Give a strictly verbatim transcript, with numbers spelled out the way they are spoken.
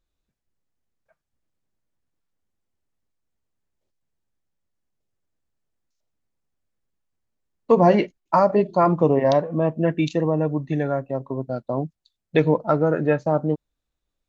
तो भाई आप एक काम करो यार, मैं अपना टीचर वाला बुद्धि लगा के आपको बताता हूँ। देखो, अगर जैसा आपने